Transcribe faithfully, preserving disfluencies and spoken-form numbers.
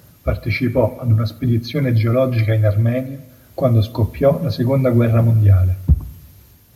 Partecipò ad una spedizione geologica in Armenia quando scoppiò la seconda guerra mondiale.